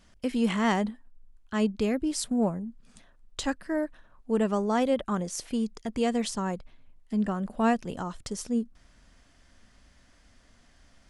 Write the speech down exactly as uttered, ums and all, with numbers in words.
If you had, I dare be sworn, Tucker would have alighted on his feet at the other side and gone quietly off to sleep.